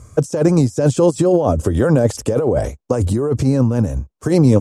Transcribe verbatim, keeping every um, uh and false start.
Setting essentials you'll want for your next getaway, like European linen, premium